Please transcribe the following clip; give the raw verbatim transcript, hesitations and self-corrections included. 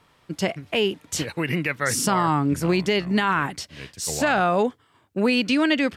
to eight yeah, we didn't get very songs. No, we did no. not. So we do you want to do a